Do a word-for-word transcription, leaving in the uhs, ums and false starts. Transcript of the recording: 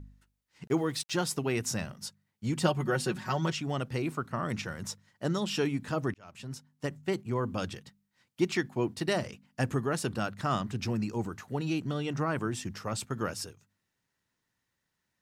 It works just the way it sounds. You tell Progressive how much you want to pay for car insurance, and they'll show you coverage options that fit your budget. Get your quote today at Progressive dot com to join the over twenty-eight million drivers who trust Progressive.